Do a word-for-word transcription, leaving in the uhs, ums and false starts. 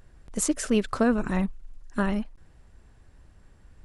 The six-leaved clover, I, I,